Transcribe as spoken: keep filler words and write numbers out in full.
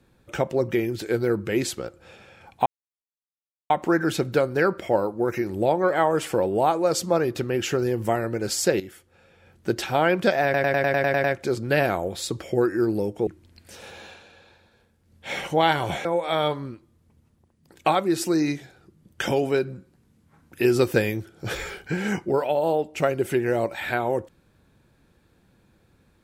a couple of games in their basement. Operators have done their part, working longer hours for a lot less money to make sure the environment is safe. The time to act is now. Support your local. Wow. So, um, obviously, COVID is a thing. We're all trying to figure out how